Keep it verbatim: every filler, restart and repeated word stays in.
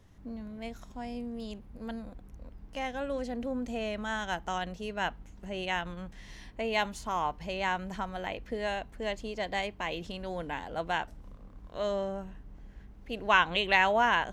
ไม่ค่อยมีมันแกก็รู้ฉันทุ่มเทมากอะตอนที่แบบพยายามพยายามสอบพยายามทำอะไรเพื่อเพื่อที่จะได้ไปที่นู่นอะแล้วแบบเออผิดหวังอีกแล้วอะ